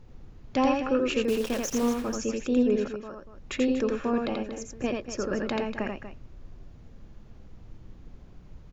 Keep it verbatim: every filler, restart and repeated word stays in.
Dive group should be kept small for safety with three to four divers paired to a dive guide.